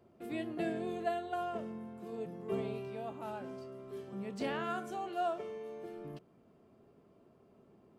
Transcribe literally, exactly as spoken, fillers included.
If you knew that love could break your heart when you're down so low.